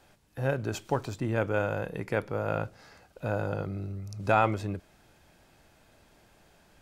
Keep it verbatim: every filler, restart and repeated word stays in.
Hè, de sporters die hebben, ik heb uh, um, dames in de